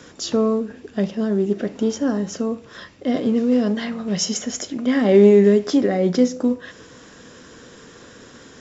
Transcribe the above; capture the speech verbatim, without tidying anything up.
so I cannot really practice lah so at in the middle of the night while my sister sleep then I legit like just go